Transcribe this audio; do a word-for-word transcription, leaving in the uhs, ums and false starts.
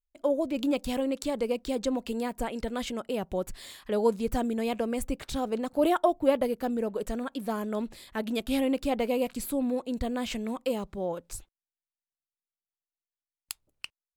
uguthie nginya kiharo-ini kia ndege kia Jomo Kenyatta International Airport ari uguthie terminal ya domestic travel na kuria ukuya ndagika mirongo itano na ithano nginya kiharo-ini kia ndege kia Kisumu International Airport.